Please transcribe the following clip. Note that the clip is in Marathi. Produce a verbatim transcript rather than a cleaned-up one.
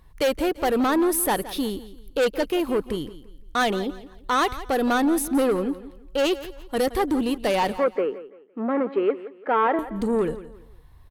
तेथे परमाणुस सारखी एकके होती आणि आठ परमाणुस मिळून एक रथधुली तयार होते म्हणजेच कार धूळ.